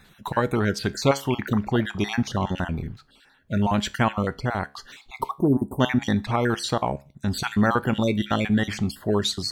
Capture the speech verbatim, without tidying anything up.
MacArthur had successfully completed the Incheon landings and launched counterattacks. He quickly reclaimed the entire South and sent American-led United Nations forces